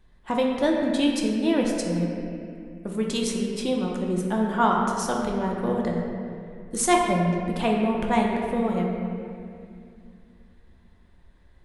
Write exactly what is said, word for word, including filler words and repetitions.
Having done the duty nearest to him, of reducing the tumult of his own heart to something like order, the second became more plain before him.